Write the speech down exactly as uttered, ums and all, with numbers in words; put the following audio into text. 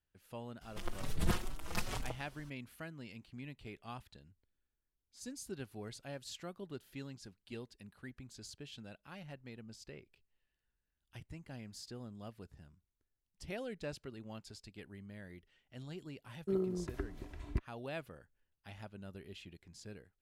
fallen out of love with me. I have remained friendly and communicate often. Since the divorce, I have struggled with feelings of guilt and creeping suspicion that I had made a mistake. I think I am still in love with him. Taylor desperately wants us to get remarried, and lately I have been considering it. However, I have another issue to consider.